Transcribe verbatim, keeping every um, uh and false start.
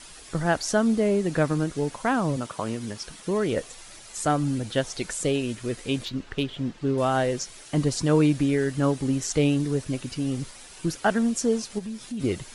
Perhaps someday the government will crown a columnist laureate, some majestic sage with ancient patient blue eyes and a snowy beard nobly stained with nicotine, whose utterances will be heeded